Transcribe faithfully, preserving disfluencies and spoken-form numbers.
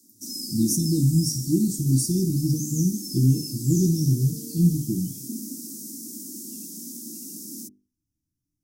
Les symboles d'unicité sont le seigle du Japon et le rhododendron indico.